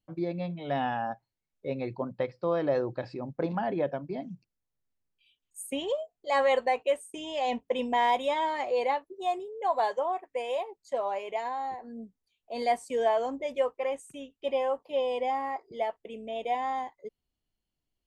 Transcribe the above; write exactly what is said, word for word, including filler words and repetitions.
también en la, en el contexto de la educación primaria también. Sí, la verdad que sí, en primaria era bien innovador, de hecho, era mm, en la ciudad donde yo crecí, creo que era la primera